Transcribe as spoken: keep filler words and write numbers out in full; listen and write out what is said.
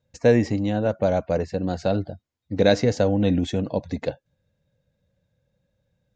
está diseñada para parecer más alta, gracias a una ilusión óptica.